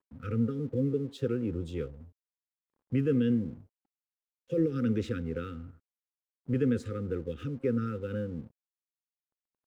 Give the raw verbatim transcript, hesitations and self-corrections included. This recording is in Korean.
아름다운 공동체를 이루지요. 믿음은 홀로 하는 것이 아니라 믿음의 사람들과 함께 나아가는